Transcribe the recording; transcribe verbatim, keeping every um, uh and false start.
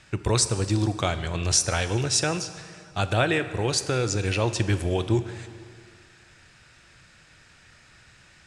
и просто водил руками. Он настраивал на сеанс, а далее просто заряжал тебе воду.